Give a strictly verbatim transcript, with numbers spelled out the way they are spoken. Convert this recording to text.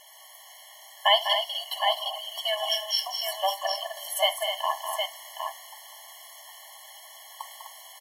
Einige militärische Schutzstoffe setzen an.